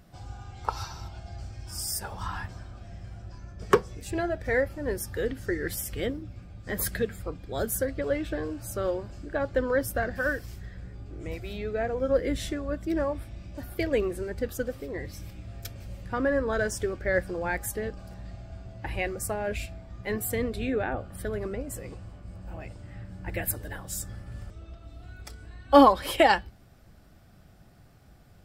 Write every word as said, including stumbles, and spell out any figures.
Oh, so hot. Did you know that paraffin is good for your skin? It's good for blood circulation. So you got them wrists that hurt. Maybe you got a little issue with, you know, the feelings in the tips of the fingers. Come in and let us do a paraffin wax dip, a hand massage, and send you out feeling amazing. Oh wait, I got something else. Oh yeah.